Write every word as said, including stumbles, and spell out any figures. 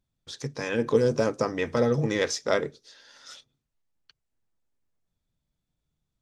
Pues que está en el colegio ta- también para los universitarios.